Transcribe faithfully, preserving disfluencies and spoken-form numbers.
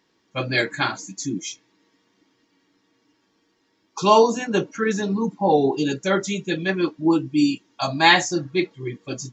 from their constitution. Closing the prison loophole in the thirteenth Amendment would be a massive victory for today.